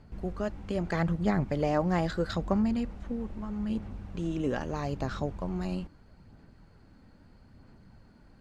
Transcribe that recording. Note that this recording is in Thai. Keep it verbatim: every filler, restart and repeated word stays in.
กูก็เตรียมการทุกอย่างไปแล้วไงคือเขาก็ไม่ได้พูดว่าไม่ดีหรืออะไรแต่เขาก็ไม่